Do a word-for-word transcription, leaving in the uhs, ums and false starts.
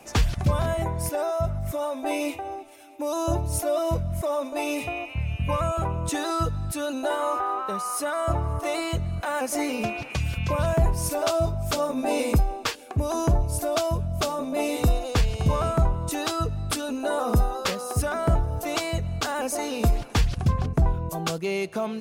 Wine slow for me, move slow for me. Want you to know there's something I see. Wine slow for me, move slow for me. Want you to know there's something I see. I'ma get come